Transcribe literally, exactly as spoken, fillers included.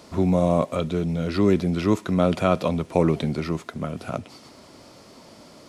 Hummer äh, den Joe den de Jouf gemeldt hat an de Paulo den de Jouf gemeldt hat.